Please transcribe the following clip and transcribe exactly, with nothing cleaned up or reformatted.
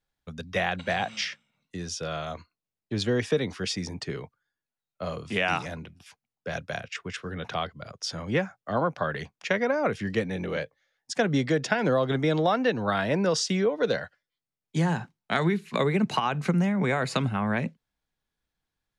of the dad batch is uh, it was very fitting for season two of yeah. the end of Bad Batch, which we're going to talk about. So yeah, Armor Party. Check it out if you're getting into it. It's going to be a good time. They're all going to be in London, Ryan. They'll see you over there. Yeah. Are we Are we going to pod from there? We are somehow, right?